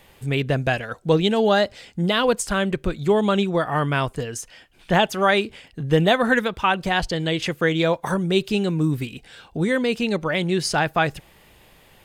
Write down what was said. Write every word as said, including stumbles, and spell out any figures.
made them better. Well, you know what? Now it's time to put your money where our mouth is. That's right. The Never Heard of It podcast and Night Shift Radio are making a movie. We are making a brand new sci-fi th-